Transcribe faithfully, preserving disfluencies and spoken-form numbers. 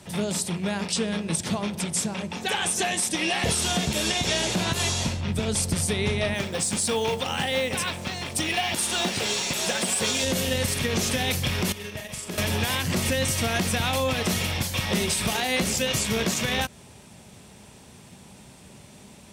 Wirst du merken, es kommt die Zeit, das ist die letzte Gelegenheit. Wirst du sehen, es ist so weit, die letzte, das Ziel ist gesteckt, die letzte Nacht ist verdaut. Ich weiß, es wird schwer.